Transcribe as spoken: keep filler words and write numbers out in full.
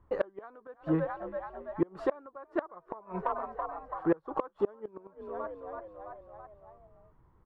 awia no bepie yemhye no beti aba fam fresu kwatue nwunu